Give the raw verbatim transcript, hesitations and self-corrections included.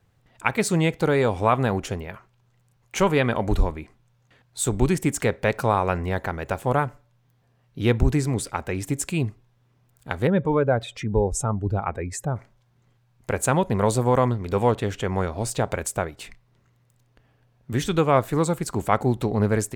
Aké sú niektoré jeho hlavné učenia? Čo vieme o Budhovi? Sú buddhistické peklá len nejaká metafora? Je buddhizmus ateistický? A vieme povedať, či bol sám Buddha ateista? Pred samotným rozhovorom mi dovoľte ešte môjho hostia predstaviť. Vyštudoval Filozofickú fakultu Univerzity